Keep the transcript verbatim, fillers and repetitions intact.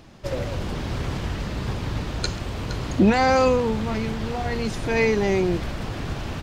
No, my line is failing.